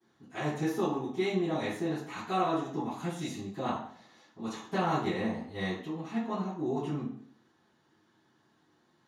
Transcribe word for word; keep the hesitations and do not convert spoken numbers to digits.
에 됐어. 그리고 게임이랑 에스엔에스 다 깔아가지고 또 막 할 수 있으니까 뭐 적당하게 예, 조금 할 건 하고 좀